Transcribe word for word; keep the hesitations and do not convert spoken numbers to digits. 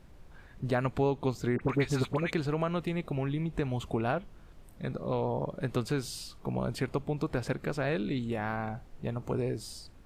ya no puedo construir, porque se supone que el ser humano tiene como un límite muscular, en, o, entonces como en cierto punto te acercas a él y ya, ya no puedes